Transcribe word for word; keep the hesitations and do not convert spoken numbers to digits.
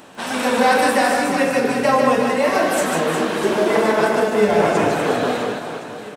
Vreau să se asigure că nu dea o mătreață.